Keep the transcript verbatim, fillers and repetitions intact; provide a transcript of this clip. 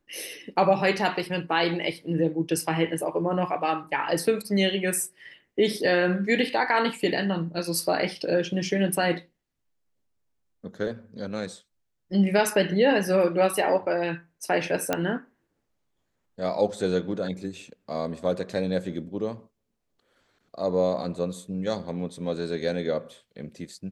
Aber heute habe ich mit beiden echt ein sehr gutes Verhältnis auch immer noch. Aber ja, als fünfzehnjähriges ich äh, würde ich da gar nicht viel ändern. Also es war echt äh, eine schöne Zeit. Okay, ja, nice. Und wie war es bei dir? Also du hast ja auch äh, zwei Schwestern, ne? Ja, auch sehr, sehr gut eigentlich. Ähm, ich war halt der kleine nervige Bruder. Aber ansonsten, ja, haben wir uns immer sehr, sehr gerne gehabt im tiefsten.